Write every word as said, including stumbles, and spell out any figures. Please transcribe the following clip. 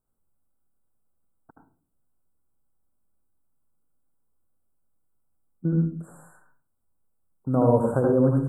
Hum, Nossa, aí é muito